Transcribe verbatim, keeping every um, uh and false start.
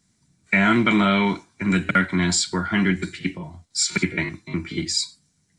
Down below in the darkness were hundreds of people, sleeping in peace.